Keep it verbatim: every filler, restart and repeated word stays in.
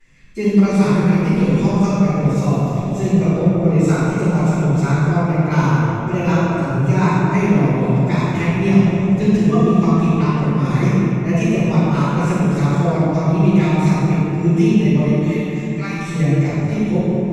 จึงประสานงานที่เกี่ยวข้องเข้าไปตรวจสอบซึ่งระบบบริษัทที่จังหวัดสมุทรสาครดังกล่าวไม่ได้รับอนุญาตให้รอประกาศแค่เงียบจึงถือว่ามีความผิดตามกฎหมายและที่จังหวัดตากและสมุทรสาครตอนนี้มีการสั่งปิดพื้นที่ในบริเวณใกล้เคียงกับที่พบ